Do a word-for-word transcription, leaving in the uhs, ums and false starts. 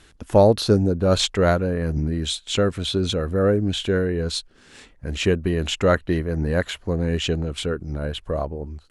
The faults in the dust strata in these surfaces are very mysterious and should be instructive in the explanation of certain ice problems.